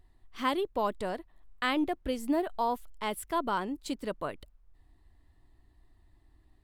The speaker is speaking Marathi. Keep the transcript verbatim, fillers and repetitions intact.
Harry Potter and the prisoner of Azkaban चित्रपट